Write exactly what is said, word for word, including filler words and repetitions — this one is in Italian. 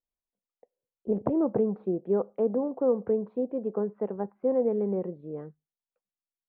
Il primo principio è dunque un principio di conservazione dell'energia.